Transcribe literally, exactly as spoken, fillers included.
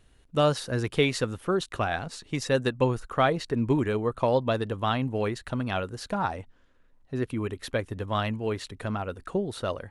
Thus, as a case of the first class, he said that both Christ and Buddha were called by the divine voice coming out of the sky, as if you would expect the divine voice to come out of the coal cellar.